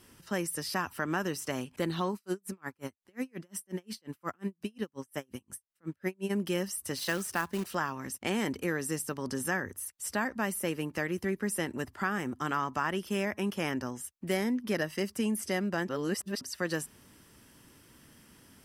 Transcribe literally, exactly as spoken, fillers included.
Place to shop for Mother's Day, then Whole Foods Market. They're your destination for unbeatable savings. From premium gifts to show-stopping flowers and irresistible desserts. Start by saving thirty-three percent with Prime on all body care and candles. Then get a fifteen stem bundle for just